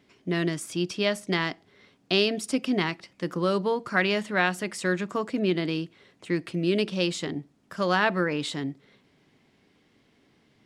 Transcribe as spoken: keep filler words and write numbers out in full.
known as C T S Net, aims to connect the global cardiothoracic surgical community through communication, collaboration,